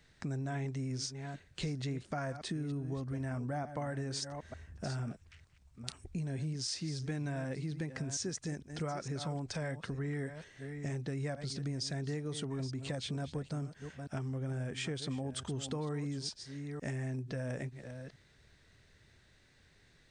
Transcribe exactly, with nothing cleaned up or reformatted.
in the nineties, K J fifty-two, world-renowned rap artist. Um, you know, he's he's been uh, he's been consistent throughout his whole entire career, and uh, he happens to be in San Diego, so we're going to be catching up with him. Um, we're going to share some old school stories and. Uh, and